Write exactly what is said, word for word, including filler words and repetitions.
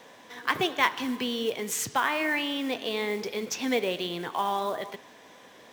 I think that can be inspiring and intimidating all at the